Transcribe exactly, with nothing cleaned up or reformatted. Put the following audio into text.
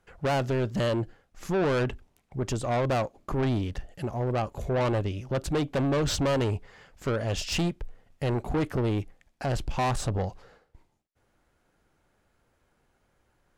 rather than Ford, which is all about greed and all about quantity. Let's make the most money for as cheap and quickly as possible.